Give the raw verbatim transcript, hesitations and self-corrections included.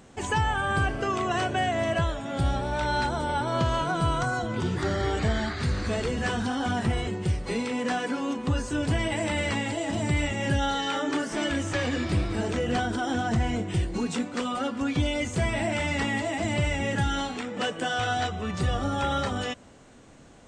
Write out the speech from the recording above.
तू है मेरा दीवाना कर रहा है तेरा रूप सुनहरा, मुसलसल कर रहा है मुझको अब ये सहरा, बता अब जा